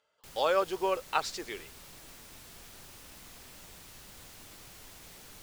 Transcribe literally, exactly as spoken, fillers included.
অ অজগর আসছে তেড়ে।